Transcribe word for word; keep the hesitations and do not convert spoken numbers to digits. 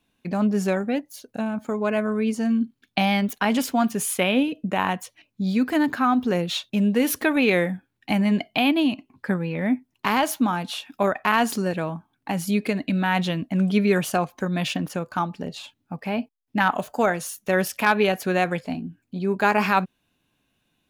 You don't deserve it uh, for whatever reason. And I just want to say that you can accomplish in this career and in any career as much or as little as you can imagine and give yourself permission to accomplish. Okay? Now, of course, there's caveats with everything. You got to have